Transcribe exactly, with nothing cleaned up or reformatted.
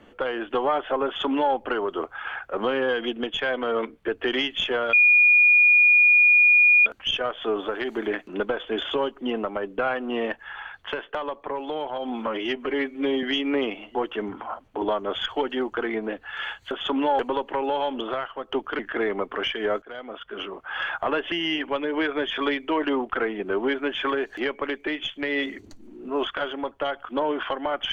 Та до вас, але з сумного приводу. Ми відмічаємо п'ятиріччя з часу загибелі Небесної Сотні на Майдані. Це стало прологом гібридної війни. Потім була на сході України. Це сумно було прологом захвату Криму, про що я окремо скажу. Але ці вони визначили і долю України, визначили геополітичний, ну скажімо так, новий формат